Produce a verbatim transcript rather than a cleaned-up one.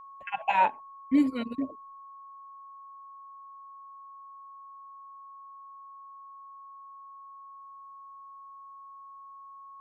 Tá. Uhum.